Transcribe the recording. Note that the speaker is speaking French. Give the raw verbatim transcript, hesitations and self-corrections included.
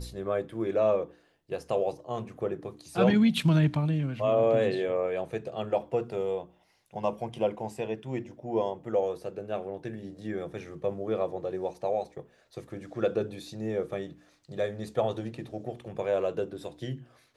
cinéma et tout. Et là, il y a Star Wars un du coup, à l'époque, qui Ah, mais sort. oui, tu m'en avais parlé, ouais, je Ouais, me ouais, rappelle. ouais, et, euh, et en fait, un de leurs potes, euh, on apprend qu'il a le cancer et tout, et du coup, un peu leur, sa dernière volonté, lui, il dit, euh, en fait, je veux pas mourir avant d'aller voir Star Wars, tu vois. Sauf que du coup, la date du ciné, euh, enfin, il, il a une espérance de vie qui est trop courte comparée à la date de sortie.